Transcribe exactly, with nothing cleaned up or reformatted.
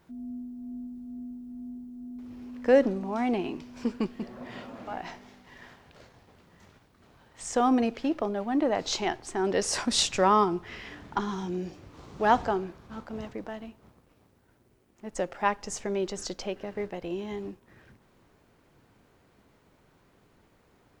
Good morning. So many people, no wonder that chant sounded so strong. Um, welcome, welcome everybody. It's a practice for me just to take everybody in.